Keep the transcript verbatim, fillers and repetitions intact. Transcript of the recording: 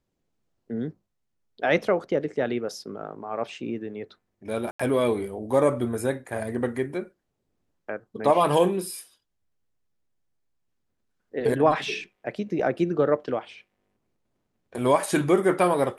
مم. عترة اختي قالت لي عليه، بس ما ما اعرفش ايه دنيته. لا لا، حلو قوي، وجرب بمزاج هيعجبك جدا. حلو، وطبعا ماشي. هولمز. الوحش، اكيد اكيد جربت الوحش. الوحش البرجر بتاعه ما